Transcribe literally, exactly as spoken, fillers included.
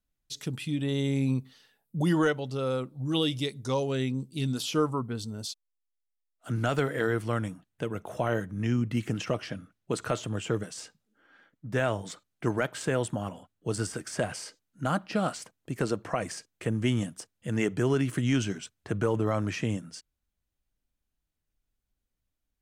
computing. We were able to really get going in the server business. Another area of learning that required new deconstruction was customer service. Dell's direct sales model was a success, not just because of price, convenience, and the ability for users to build their own machines.